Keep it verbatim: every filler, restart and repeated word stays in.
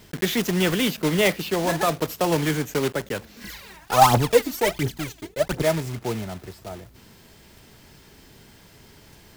Пишите мне в личку, у меня их еще вон там под столом лежит целый пакет. А вот эти всякие штучки, это прямо из Японии нам прислали.